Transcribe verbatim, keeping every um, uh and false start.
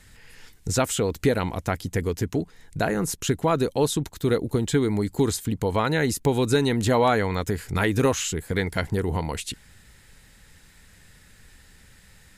Zawsze odpieram ataki tego typu, dając przykłady osób, które ukończyły mój kurs flipowania i z powodzeniem działają na tych najdroższych rynkach nieruchomości.